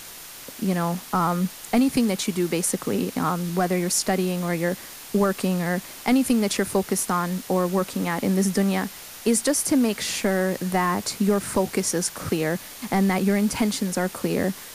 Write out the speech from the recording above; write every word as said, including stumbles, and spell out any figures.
you know, um, anything that you do, basically, um, whether you're studying or you're working or anything that you're focused on or working at in this dunya, is just to make sure that your focus is clear and that your intentions are clear,